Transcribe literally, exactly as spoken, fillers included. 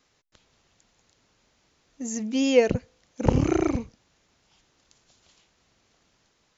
сбер ррр